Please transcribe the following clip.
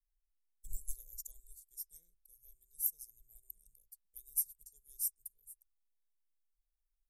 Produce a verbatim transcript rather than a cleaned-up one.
Immer wieder erstaunlich, wie schnell der Herr Minister seine Meinung ändert, wenn er sich mit Lobbyisten trifft.